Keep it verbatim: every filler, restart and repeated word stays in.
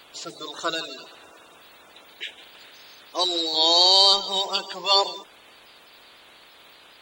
سد الخلل. الله أكبر.